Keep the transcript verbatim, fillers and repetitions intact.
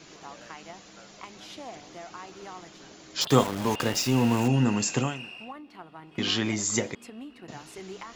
Что, он был красивым и умным и стройным? И железякой.